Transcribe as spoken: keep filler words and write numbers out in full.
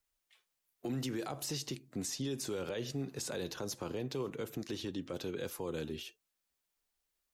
Um die beabsichtigten Ziele zu erreichen, ist eine transparente und öffentliche Debatte erforderlich.